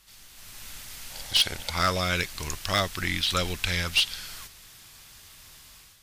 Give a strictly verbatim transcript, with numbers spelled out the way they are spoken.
I said highlight it, go to properties, level tabs.